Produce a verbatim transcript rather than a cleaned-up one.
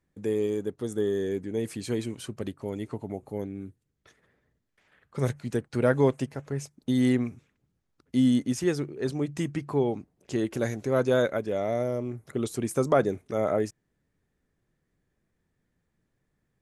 de, de, pues, de, de un edificio ahí súper icónico, como con, con arquitectura gótica, pues. Y, y, y sí, es, es muy típico que, que la gente vaya allá, mm, que los turistas vayan a, a